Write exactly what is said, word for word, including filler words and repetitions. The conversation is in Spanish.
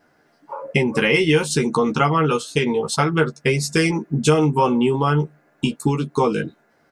Entre ellos se encontraban los genios Albert Einstein, John von Neumann y Kurt Gödel.